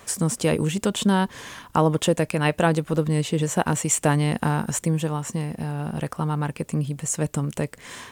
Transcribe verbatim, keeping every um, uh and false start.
aj užitočná, alebo čo je také najpravdepodobnejšie, že sa asi stane a s tým, že vlastne reklama, marketing hýbe svetom, tak